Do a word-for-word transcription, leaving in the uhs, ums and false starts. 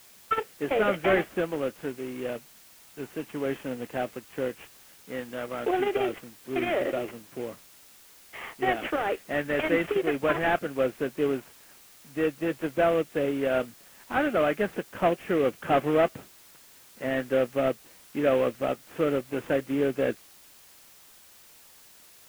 It sounds very similar to the uh, the situation in the Catholic Church in uh, around well, two thousand three, two thousand four. That's yeah. right. And that and basically what happened was that there was they, they developed a um, I don't know I guess a culture of cover up and of uh, you know of uh, sort of this idea that